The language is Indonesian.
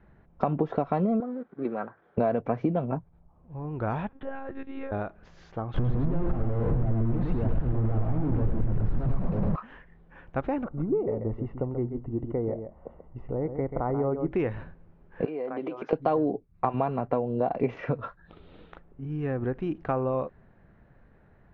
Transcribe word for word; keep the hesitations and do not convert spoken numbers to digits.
Kampus kakaknya emang gimana? Nggak ada prasidang kan? Oh nggak ada, jadi ya langsung sidang. Kalau lulus ya tapi enak juga ya ada sistem kayak gitu, jadi kayak istilahnya kayak trial gitu ya. Iya, trial jadi kita tahu aman atau enggak gitu. Iya, berarti kalau